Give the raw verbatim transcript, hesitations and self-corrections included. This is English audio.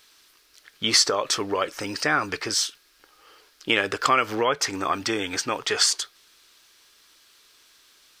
you start to write things down, because, you know, the kind of writing that I'm doing is not just